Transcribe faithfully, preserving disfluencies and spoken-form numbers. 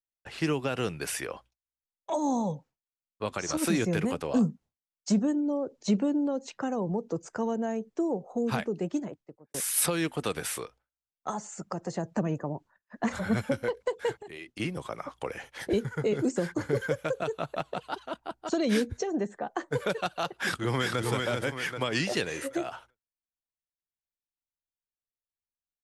広がるんですよ。おー、わかりまそうす言ってですよね。ることは。うん。自分の、自分の力をもっと使わないと、ホールはい。ドできないってこと。そういうことです。あ、すっごい私頭いいかも。えいいのかなこれ。え、え、嘘。それ言っちゃうんですか？ごめんなさい。ごめんなさい。まあいいじゃないですか。